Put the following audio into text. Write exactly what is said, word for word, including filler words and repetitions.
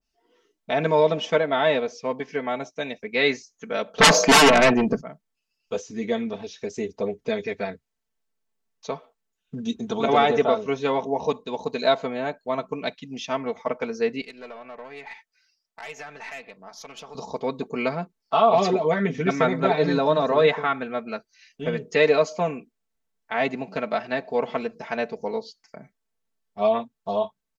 مع ان الموضوع ده مش فارق معايا، بس هو بيفرق مع ناس تانية، فجايز تبقى بلس ليا عادي، انت فاهم. بس دي جامده فشخ يا سيف. طب ممكن تعمل كده فعلا؟ صح. دي انت ممكن لو تعمل كده عادي يبقى فعلا. فلوسي، واخ- واخد واخد الاعفاء من هناك، وانا اكون اكيد مش هعمل الحركه اللي زي دي الا لو انا رايح عايز اعمل حاجه، مع أصل انا مش هاخد الخطوات دي كلها اه اه، لا واسيب واعمل فلوس مجمع هناك بقى، المبلغ الا اعمل لو انا فلوس هناك. رايح اعمل مبلغ. امم. فبالتالي اصلا عادي ممكن ابقى هناك واروح على الامتحانات وخلاص، أنت فاهم. اه اه.